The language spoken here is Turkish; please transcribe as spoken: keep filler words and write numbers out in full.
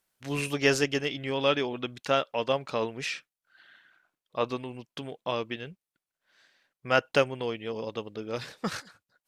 buzlu gezegene iniyorlar ya, orada bir tane adam kalmış. Adını unuttum abinin. Matt Damon oynuyor o adamı da galiba.